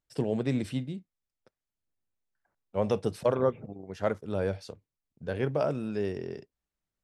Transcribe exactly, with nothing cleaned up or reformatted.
الغموض اللي فيه دي، لو انت بتتفرج ومش عارف ايه اللي هيحصل. ده غير بقى اللي